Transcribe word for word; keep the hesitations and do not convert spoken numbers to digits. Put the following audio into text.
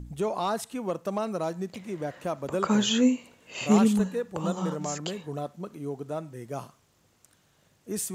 जो आज की वर्तमान राजनीति की व्याख्या बदल राष्ट्र के पुनर्निर्माण में गुणात्मक योगदान देगा। इस